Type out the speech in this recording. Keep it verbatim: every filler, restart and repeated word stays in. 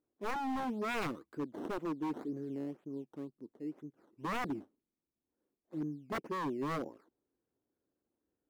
Only law could settle this international consultation body and deter war.